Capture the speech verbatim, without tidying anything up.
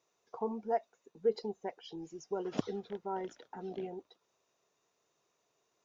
Complex written sections as well as improvised ambient.